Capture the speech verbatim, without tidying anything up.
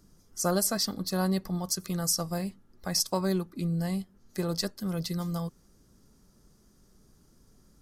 Zaleca się udzielanie pomocy finansowej, państwowej lub innej, wielodzietnym rodzinom na